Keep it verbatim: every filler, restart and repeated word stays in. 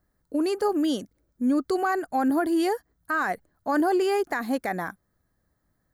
ᱩᱱᱤ ᱫᱚ ᱢᱤᱫ ᱧᱩᱛᱩᱢᱟᱱ ᱚᱱᱚᱬᱦᱤᱭᱟᱹ ᱟᱨ ᱚᱱᱚᱞᱤᱭᱟᱹᱭ ᱛᱟᱦᱮᱸ ᱠᱟᱱᱟ ᱾